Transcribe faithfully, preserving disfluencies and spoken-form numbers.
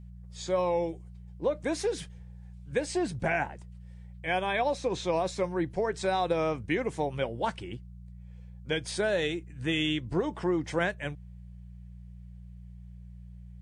So, look, this is this is bad. And I also saw some reports out of beautiful Milwaukee that say the Brew Crew, Trent, and